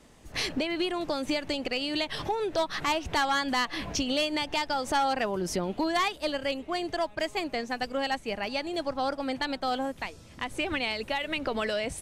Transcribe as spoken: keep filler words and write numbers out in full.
de vivir un concierto increíble junto a esta banda chilena que ha causado revolución. Kudai, el reencuentro presente en Santa Cruz de la Sierra. Yanine, por favor, coméntame todos los detalles. Así es, María del Carmen, como lo decía.